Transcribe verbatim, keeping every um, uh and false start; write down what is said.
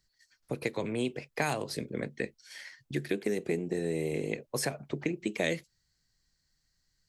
porque comí pescado simplemente. Yo creo que depende de, o sea, tu crítica es